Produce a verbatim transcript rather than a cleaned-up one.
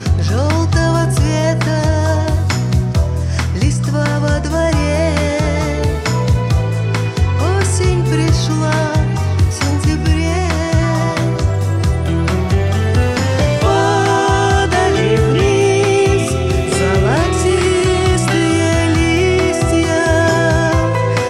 Желтого цвета листва во дворе. Осень пришла в сентябре. Падали вниз золотистые листья,